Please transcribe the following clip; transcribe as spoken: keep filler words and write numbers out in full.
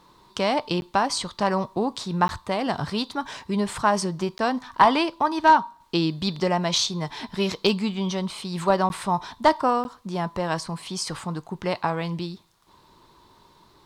quai et pas sur talons hauts qui martèlent, rythme, une phrase détonne « Allez, on y va !» Et bip de la machine, rire aigu d'une jeune fille, voix d'enfant. « D'accord !» dit un père à son fils sur fond de couplet R and B.